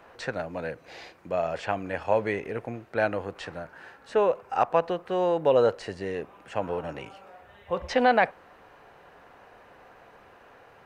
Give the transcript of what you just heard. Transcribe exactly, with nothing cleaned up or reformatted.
হচ্ছে না, মানে বা সামনে হবে এরকম প্ল্যানও হচ্ছে না। সো আপাতত বলা যাচ্ছে যে সম্ভাবনা নেই। হচ্ছে না না